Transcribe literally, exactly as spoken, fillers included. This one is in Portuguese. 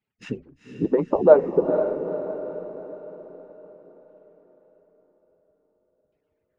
Sim. E bem saudável também.